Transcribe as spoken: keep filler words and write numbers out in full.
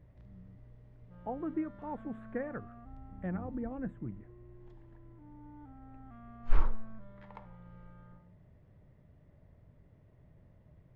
All of the apostles scatter. And I'll be honest with you.